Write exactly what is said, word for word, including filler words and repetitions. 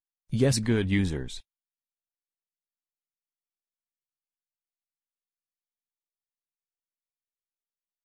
Yes, good users.